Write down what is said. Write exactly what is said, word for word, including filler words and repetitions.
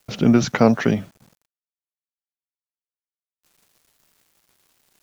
in this country